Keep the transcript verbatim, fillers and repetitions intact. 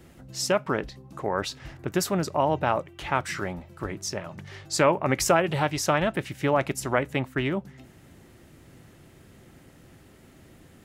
separate course, but this one is all about capturing great sound. So I'm excited to have you sign up if you feel like it's the right thing for you.